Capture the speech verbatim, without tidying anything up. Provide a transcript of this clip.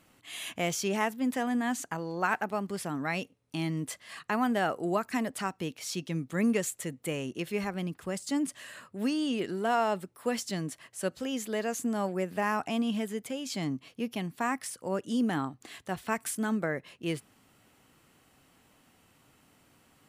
Uh, she has been telling us a lot about Busan, right? And I wonder what kind of topic she can bring us today. If you have any questions, we love questions. So please let us know without any hesitation. You can fax or email. The fax number is